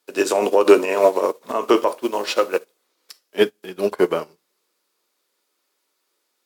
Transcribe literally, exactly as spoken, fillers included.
à des endroits donnés. On va un peu partout dans le Chablais. Et, et donc, euh, ben,